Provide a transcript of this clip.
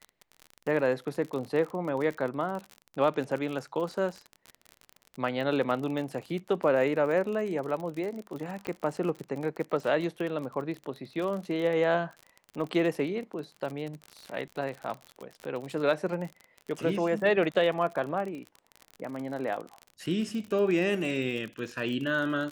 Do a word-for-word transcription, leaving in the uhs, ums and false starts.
Te agradezco ese consejo, me voy a calmar, voy a pensar bien las cosas. Mañana le mando un mensajito para ir a verla y hablamos bien y pues ya que pase lo que tenga que pasar. Yo estoy en la mejor disposición. Si ella ya no quiere seguir, pues también pues, ahí la dejamos, pues. Pero muchas gracias, René. Yo creo sí, que voy sí. a hacer y ahorita ya me voy a calmar y ya mañana le hablo. Sí, sí, todo bien. Eh, pues ahí nada más